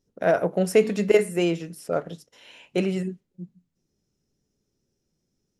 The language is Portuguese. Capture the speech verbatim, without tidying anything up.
ah, o conceito de desejo de Sócrates. Ele diz